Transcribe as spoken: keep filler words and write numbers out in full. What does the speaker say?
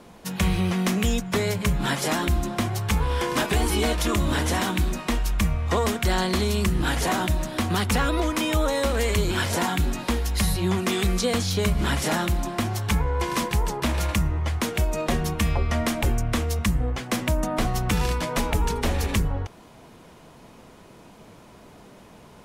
Nipe matamu, mapenzi yetu matamu. Oh darling, matamu, matamu ni wewe. Matamu, si unionjeshe. Matamu.